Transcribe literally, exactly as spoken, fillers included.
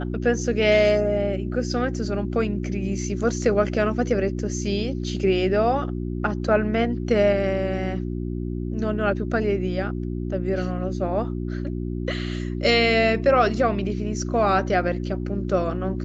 Penso che in questo momento sono un po' in crisi. Forse qualche anno fa ti avrei detto sì, ci credo. Attualmente non ne ho la più pallida idea, davvero non lo so. Eh, però diciamo mi definisco atea perché appunto non